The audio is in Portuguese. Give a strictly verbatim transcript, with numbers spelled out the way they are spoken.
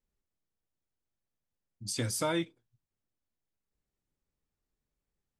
C S I?